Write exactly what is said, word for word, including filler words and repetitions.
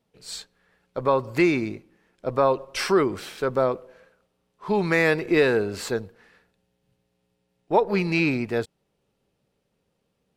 about thee, about truth, about who man is, and what we need as